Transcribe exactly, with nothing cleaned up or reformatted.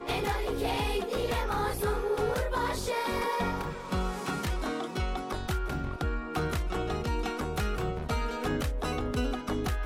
الهی که دل ما صبور باشه.